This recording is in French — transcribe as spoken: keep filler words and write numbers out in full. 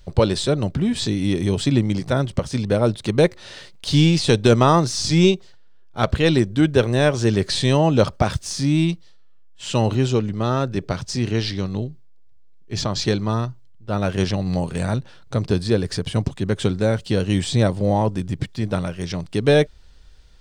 pas les seuls non plus, c'est, il y a aussi les militants du Parti libéral du Québec qui se demandent si, après les deux dernières élections, leurs partis sont résolument des partis régionaux, essentiellement dans la région de Montréal, comme tu as dit, à l'exception pour Québec solidaire, qui a réussi à avoir des députés dans la région de Québec.